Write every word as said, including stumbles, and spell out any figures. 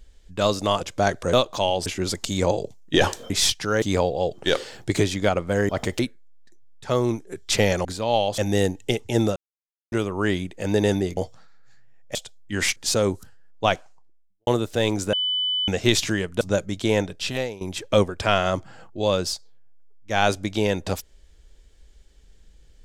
does notch back pressure. Duck calls is a keyhole. Yeah. A straight keyhole. Yep. Because you got a very, like a eight tone channel exhaust, and then in, in the, under the reed, and then in the, you're, so like one of the things that in the history of that began to change over time was guys began to